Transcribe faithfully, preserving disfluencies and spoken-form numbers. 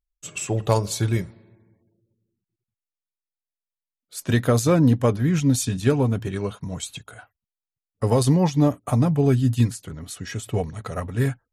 Султан Селим. Стрекоза неподвижно сидела на перилах мостика. Возможно, она была единственным существом на корабле,